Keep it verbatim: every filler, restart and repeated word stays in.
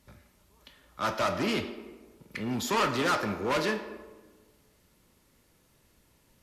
А тады, у сорок девятым годзе,